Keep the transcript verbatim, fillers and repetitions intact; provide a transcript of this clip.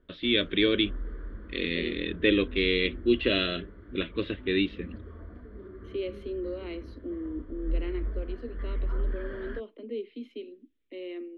así a priori eh, de lo que escucha, de las cosas que dicen. Sí, es, sin duda es un, un gran actor, y eso que estaba pasando por un momento bastante difícil. Eh,